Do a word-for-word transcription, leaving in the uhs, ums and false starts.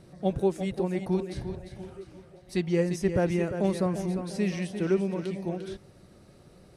On profite, on écoute. C'est bien, c'est pas bien, on s'en fout. C'est juste le moment qui compte.